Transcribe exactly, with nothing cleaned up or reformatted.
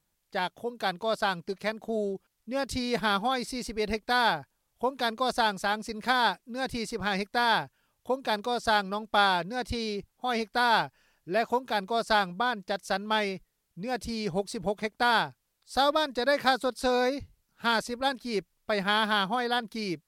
จากโครงการก่อสร้างตึกแคนคูเนื้อที่ห้าร้อยสี่สิบเอ็ดเฮกตาร์โครงการก่อสร้างสางสินค้าเนื้อที่สิบห้าเฮกตาร์โครงการก่อสร้างหนองป่าเนื้อที่หนึ่งร้อยเฮกตาร์และโครงการก่อสร้างบ้านจัดสรรใหม่เนื้อที่หกสิบหกเฮกตาร์ชาวบ้านจะได้ค่าชดเชยห้าสิบล้านกีบไปหาห้าร้อยล้านกีบ